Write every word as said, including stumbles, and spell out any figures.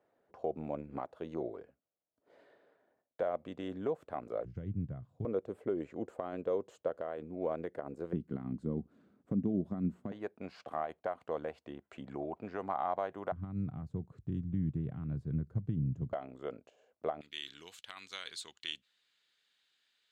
Proben und Material. Da bei die Lufthansa jeden Tag hunderte Flüge utfallen, dort da gei nur an der ganze Weg lang so. Von doch an feierten Streiktag, da lächt die Piloten schon mal Arbeit oder han, als auch die Lüde an in der Kabine zugang sind. Blank die Lufthansa ist auch die